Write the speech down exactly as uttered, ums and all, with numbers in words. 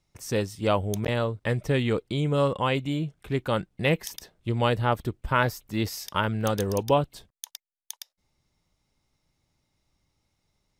It says Yahoo Mail. Enter your email I D. Click on next. You might have to pass this I'm not a robot.